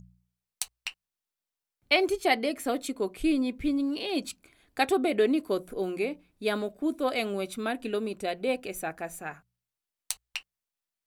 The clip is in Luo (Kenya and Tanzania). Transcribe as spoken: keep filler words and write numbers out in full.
En tich adek saa ochiko okinyi, piny ng'ich, kata obedo ni koth onge, yamo kutho e ng'wech mar kilomita adek e saa ka saa.